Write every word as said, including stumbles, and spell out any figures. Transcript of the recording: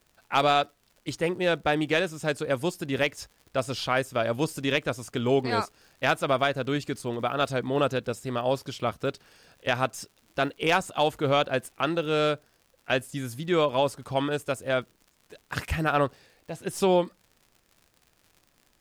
Aber ich denke mir, bei Miguel ist es halt so, er wusste direkt, dass es scheiße war. Er wusste direkt, dass es gelogen ja. ist. Er hat es aber weiter durchgezogen. Über anderthalb Monate hat das Thema ausgeschlachtet. Er hat dann erst aufgehört, als andere, als dieses Video rausgekommen ist, dass er, ach, keine Ahnung, das ist so,